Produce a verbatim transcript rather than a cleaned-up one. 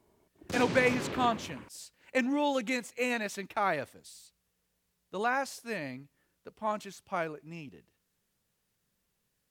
and obey his conscience and rule against Annas and Caiaphas. The last thing that Pontius Pilate needed